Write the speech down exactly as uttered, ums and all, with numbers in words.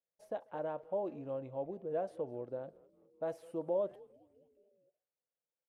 عرب ها و ایرانی ها بود به دست آوردن و ثبات